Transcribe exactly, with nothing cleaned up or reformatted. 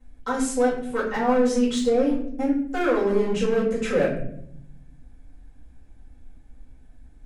I slept for hours each day and thoroughly enjoyed the trip.